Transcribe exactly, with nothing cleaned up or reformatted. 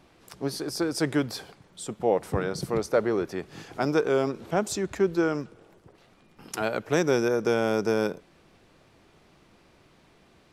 It's, it's, it's a good support for us, for the stability. And um, perhaps you could um, uh, play the, the, the, the